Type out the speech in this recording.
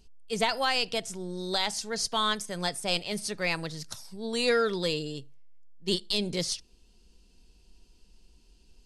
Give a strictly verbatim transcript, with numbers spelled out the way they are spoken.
is that why it gets less response than, let's say, an Instagram, which is clearly the industry?